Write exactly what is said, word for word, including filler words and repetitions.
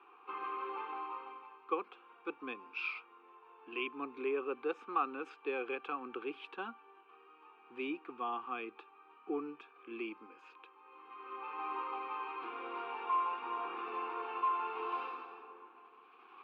Gott wird Mensch. Leben und Lehre des Mannes, der Retter und Richter, Weg, Wahrheit und Leben ist.